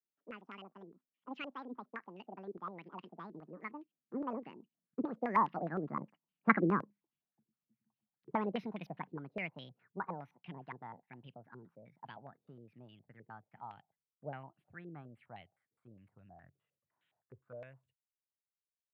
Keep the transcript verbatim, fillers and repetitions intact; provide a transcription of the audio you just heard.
No, I just found I love balloons. Every time you say them, you say stop them, look at the balloons again, like an elephant today, and would you not love them? I mean, I love them. I think we still love what we've always loved. How could we not? So in addition to just reflecting on maturity, what else can I gather from people's answers about what genius means with regards to art? Well, three main threads seem to emerge. The first